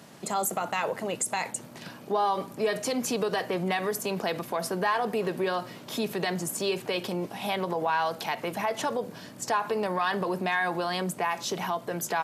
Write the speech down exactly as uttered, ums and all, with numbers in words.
Tell us about that. What can we expect? Well, you have Tim Tebow that they've never seen play before, so that'll be the real key for them to see if they can handle the Wildcat. They've had trouble stopping the run, but with Mario Williams, that should help them stop